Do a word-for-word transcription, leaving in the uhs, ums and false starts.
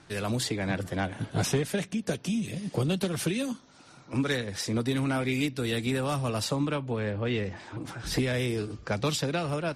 De la música en Artenara. Hace fresquito aquí, ¿eh? ¿Cuándo entra el frío? Hombre, si no tienes un abriguito y aquí debajo a la sombra, pues oye, sí hay catorce grados ahora.